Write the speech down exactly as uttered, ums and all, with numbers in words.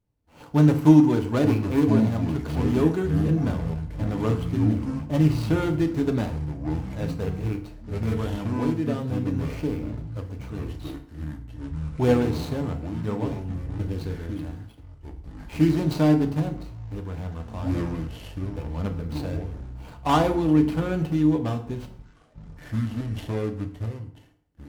When the food was ready, Abraham took some yogurt and milk and the roasted meat, and he served it to the men. As they ate, Abraham waited on them in the shade of the trees. "Where is Sarah, your wife?" the visitors asked. "She's inside the tent," Abraham replied. Then one of them said, "I will return to you about this." "She's inside the tent,"